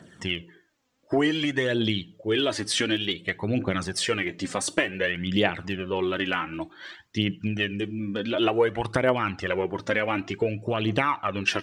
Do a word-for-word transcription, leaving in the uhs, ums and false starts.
quell'idea lì, quella sezione lì, che è comunque una sezione che ti fa spendere miliardi di dollari l'anno, ti, de, de, la vuoi portare avanti, la vuoi portare avanti con qualità, ad un certo